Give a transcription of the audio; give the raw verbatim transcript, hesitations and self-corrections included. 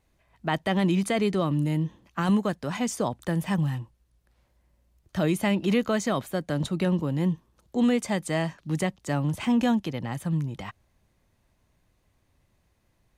마땅한 일자리도 없는 아무것도 할 수 없던 상황. 더 이상 잃을 것이 없었던 조경곤은 꿈을 찾아 무작정 상경길에 나섭니다.